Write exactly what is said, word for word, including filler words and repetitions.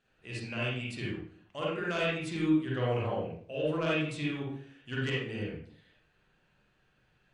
is ninety-two. Under ninety-two, you're going home. Over ninety-two, you're getting in.